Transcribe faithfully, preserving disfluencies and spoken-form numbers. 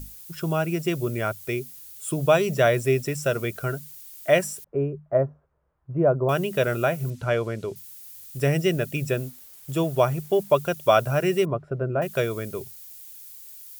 शुमारीअ जे बुनियाद ते सूबाई जाइज़े जे सर्वेखण एस ए एस जी अॻवानी करण लाइ हिमथायो वेंदो, जंहिं जे नतीजनि जो वाहिपो फ़क़ति वाधारे जे मक़सदनि लाइ कयो वेंदो।